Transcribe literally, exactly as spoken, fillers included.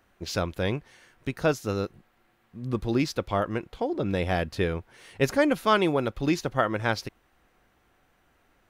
something because the the police department told them they had to. It's kind of funny when the police department has to